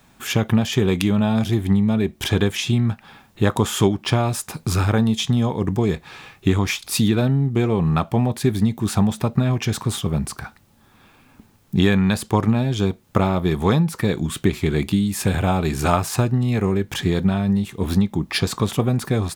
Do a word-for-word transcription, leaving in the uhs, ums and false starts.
však naši legionáři vnímali především jako součást zahraničního odboje. Jehož cílem bylo napomoci vzniku samostatného Československa. Je nesporné, že právě vojenské úspěchy legií sehrály zásadní roli při jednáních o vzniku československého